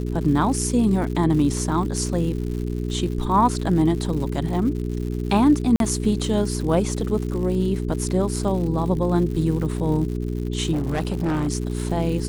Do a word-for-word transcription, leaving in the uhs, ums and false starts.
but now seeing her enemy sound asleep, she paused a minute to look at him, and in his features, wasted with grief but still so lovable and beautiful, she recognized the face